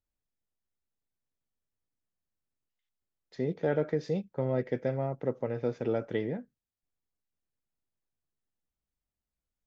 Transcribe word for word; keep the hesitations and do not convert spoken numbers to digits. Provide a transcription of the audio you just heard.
Sí, claro que sí. ¿Cómo de qué tema propones hacer la trivia?